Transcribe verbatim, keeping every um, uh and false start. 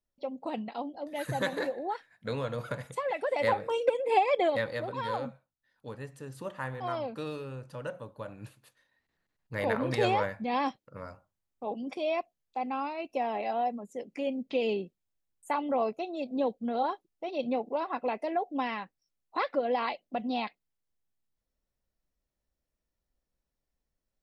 trong quần ông ông ra sao ông Vũ á, Đúng rồi, đúng rồi. sao lại có thể thông em minh đến thế được, em em đúng vẫn không? nhớ. Ủa thế chứ suốt hai mươi năm Ừ, cứ cho đất vào quần, ngày nào cũng khủng đi ra khiếp ngoài. nha, Vâng. khủng khiếp. Ta nói trời ơi, một sự kiên trì, xong rồi cái nhịn nhục nữa, cái nhịn nhục đó, hoặc là cái lúc mà khóa cửa lại bật nhạc.